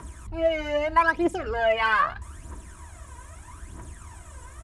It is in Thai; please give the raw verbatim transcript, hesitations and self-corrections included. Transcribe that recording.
เออน่ารักที่สุดเลยอ่ะ